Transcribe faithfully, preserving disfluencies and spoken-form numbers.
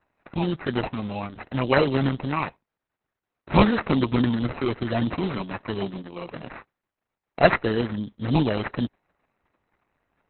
any traditional norms in a way women cannot. Moses can begin a ministry of his own choosing after leaving the wilderness. Esther is in many ways